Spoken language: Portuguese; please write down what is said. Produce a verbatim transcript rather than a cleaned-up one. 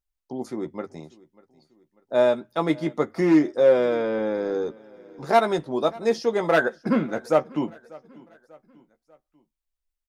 pelo Filipe Martins. Uh, é uma equipa que uh, raramente muda. Neste jogo em Braga, apesar de tudo,